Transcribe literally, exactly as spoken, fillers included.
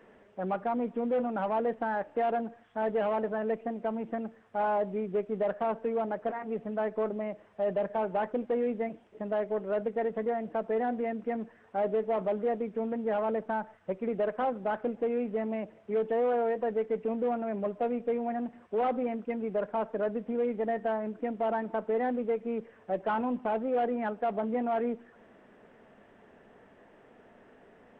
ऐं मक़ामी चूंडुनि हवाले सां अख़्तियारनि जे हवाले सां इलेक्शन कमीशन जी जेकी दरख़्वास्त हुई उहा न कराइण जी सिंध हाई कोर्ट में दरख़्वास्त दाख़िल कई हुई, जंहिं सिंध हाई कोर्ट रद्द करे छॾियो। इन खां पहिरियां बि एम क्यू एम जेको आहे बल्दियाती चूंडुनि जे हवाले सां हिकिड़ी दरख़्वास्त दाख़िल कई हुई, जंहिंमें इहो चयो वियो हुयो त जेके चूंडूं आहिनि उहे मुलतवी कयूं वञनि। उहा बि एम क्यू एम जी दरख़्वास्त रद्द थी वई, जॾहिं त एम क्यू एम पारां इन खां पहिरियां बि जेकी कानून साज़ी वारी हल्का बंदियुनि वारी